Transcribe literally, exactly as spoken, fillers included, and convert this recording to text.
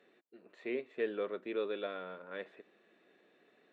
Mm, sí, sí, lo retiro de la A F.